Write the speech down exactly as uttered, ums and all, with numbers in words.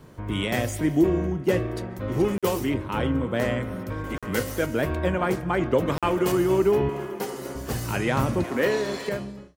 Yes, budget, hun går vi heimweg. Ik möchte black and white, my dog, how do you do? Ariato preken.